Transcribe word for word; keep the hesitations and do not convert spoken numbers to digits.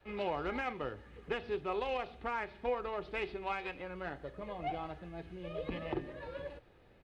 More. Remember, this is the lowest priced four-door station wagon in America. Come on, Jonathan. Let's meet you again.